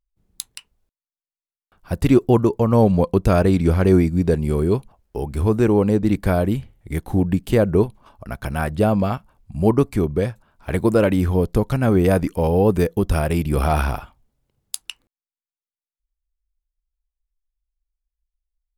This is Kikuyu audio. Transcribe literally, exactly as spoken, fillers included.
Hatirĩ ũndũ ona ũmwe ũtarĩirio harĩ ũiguithanio ũyũ ũngĩhũthĩrwo nĩ thirikari, gĩkundi kĩa andũ, ona kana njama, mũndũ kĩũmbe harĩ gũthararia ihoto kana wĩyathi o wothe ũtarĩirio haha.